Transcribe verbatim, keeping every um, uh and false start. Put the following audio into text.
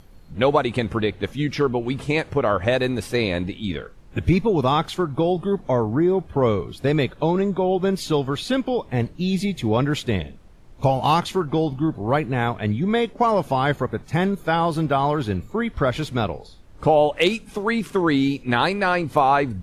Nobody can predict the future, but we can't put our head in the sand either. The people with Oxford Gold Group are real pros. They make owning gold and silver simple and easy to understand. Call Oxford Gold Group right now, and you may qualify for up to ten thousand dollars in free precious metals. Call eight three three, nine nine five